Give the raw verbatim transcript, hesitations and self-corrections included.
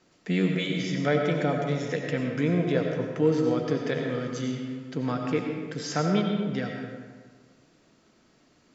P U B is inviting companies that can bring their proposed water technology to market to submit their